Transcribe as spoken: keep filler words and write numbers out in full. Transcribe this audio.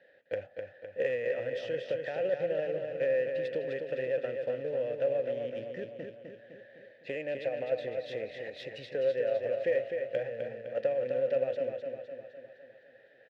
Øh, og hans søster Carla Pinarello, øh, de stod lidt for det her Gran Fondo, og der var vi i Egypten. Chilenerne tager meget til, til, til de steder der og holder ferie. Ja, og der var noget, der var sådan